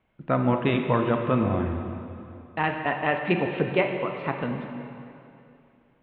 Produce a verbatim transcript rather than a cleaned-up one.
তা মোটেই পর্যাপ্ত নয়। As, as people forget what's happened.